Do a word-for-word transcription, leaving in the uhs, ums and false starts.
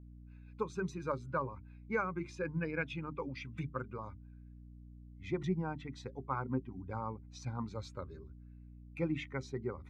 To jsem si zas dala. Já bych se nejradši na to už vyprdla. Žebřiňáček se o pár metrů dál sám zastavil. Keliška seděla v